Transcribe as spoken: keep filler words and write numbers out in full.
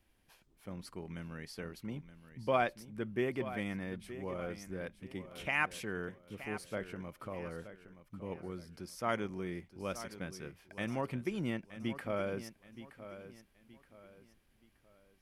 film school memory serves me. But the big advantage was that it could capture the full spectrum of color, but was decidedly less expensive and more convenient because